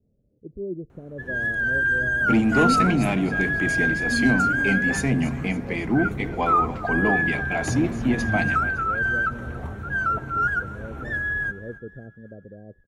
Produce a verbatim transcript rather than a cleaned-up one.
Brindó seminarios de especialización en diseño en Perú, Ecuador, Colombia, Brasil y España.